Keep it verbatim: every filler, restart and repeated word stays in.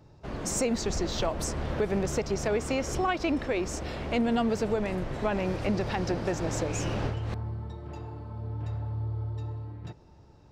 Seamstresses shops within the city, so we see a slight increase in the numbers of women running independent businesses.